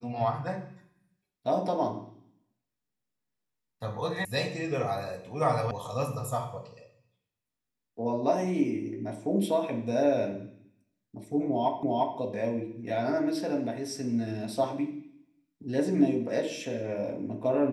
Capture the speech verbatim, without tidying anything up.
نومة واحدة؟ اه طبعا. طب قول لي ازاي تقدر على تقول على وخلاص ده صاحبك يعني. والله مفهوم صاحب ده مفهوم معق- معقد قوي. يعني انا مثلا بحس ان صاحبي لازم ما يبقاش آه، مقرر